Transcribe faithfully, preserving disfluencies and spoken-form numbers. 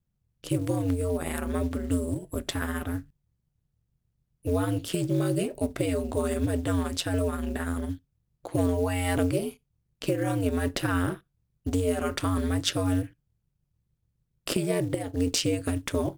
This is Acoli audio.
ki bomgi owero ma bulu otara wang kic magi opeyo goyo madongo calo wang dano kun owerogi ki rangi matar dyere oton macol kic adek gitye ka tuk